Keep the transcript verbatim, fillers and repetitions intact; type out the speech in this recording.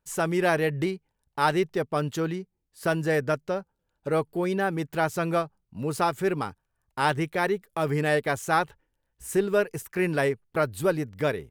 समिरा रेड्डी, आदित्य पन्चोली, सञ्जय दत्त र कोइना मित्रासँग मुसाफिरमा आधिकारिक अभिनयका साथ सिल्वर स्क्रिनलाई प्रज्वलित गरे।